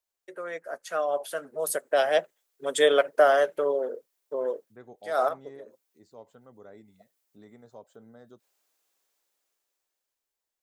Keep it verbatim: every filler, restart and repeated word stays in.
तो एक अच्छा ऑप्शन हो सकता है, मुझे लगता है। तो तो देखो क्या ऑप्शन ये, इस ऑप्शन में बुराई नहीं है, लेकिन इस ऑप्शन में जो